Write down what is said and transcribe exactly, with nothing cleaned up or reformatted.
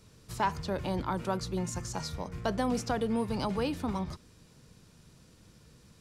factor in our drugs being successful. But then we started moving away from oncology.